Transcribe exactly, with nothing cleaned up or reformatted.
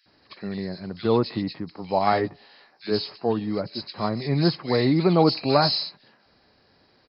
opportunity and ability to provide this for you at this time in this way, even though it's less